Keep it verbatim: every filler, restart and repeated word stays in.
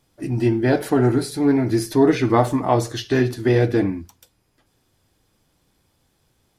in dem wertvolle Rüstungen und historische Waffen ausgestellt werden.